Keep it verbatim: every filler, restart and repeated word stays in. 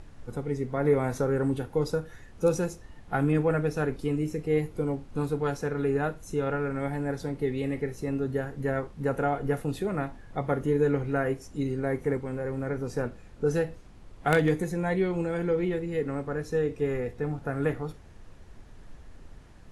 puestos principales y van a desarrollar muchas cosas. Entonces a mí me pone a pensar, ¿quién dice que esto no, no se puede hacer realidad si ahora la nueva generación que viene creciendo ya ya ya, traba, ya funciona a partir de los likes y dislikes que le pueden dar en una red social? Entonces, a ver, yo este escenario una vez lo vi, yo dije, no me parece que estemos tan lejos.